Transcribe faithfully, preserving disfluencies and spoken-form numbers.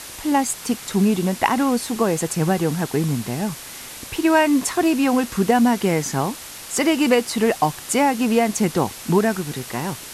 플라스틱 종이류는 따로 수거해서 재활용하고 있는데요. 필요한 처리 비용을 부담하게 해서 쓰레기 배출을 억제하기 위한 제도, 뭐라고 부를까요?